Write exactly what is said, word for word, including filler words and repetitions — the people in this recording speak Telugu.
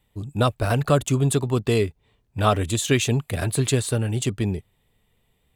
నా పాన్ కార్డ్ చూపించకపోతే, నా రిజిస్ట్రేషన్ క్యాన్సిల్ చేస్తానని చెప్పింది.